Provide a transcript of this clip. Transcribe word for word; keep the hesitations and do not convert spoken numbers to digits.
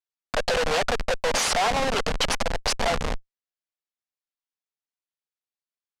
который некогда был самым величественным складом.